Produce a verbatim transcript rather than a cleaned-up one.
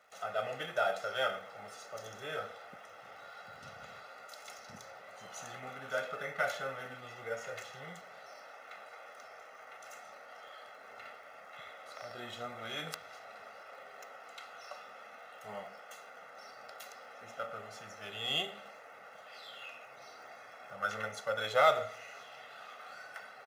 A da mobilidade, tá vendo? Como vocês podem ver, ó. Eu preciso de mobilidade para estar encaixando ele nos lugares certinho. Esquadrejando ele. Ó. Vou testar para vocês verem aí. Tá mais ou menos esquadrejado.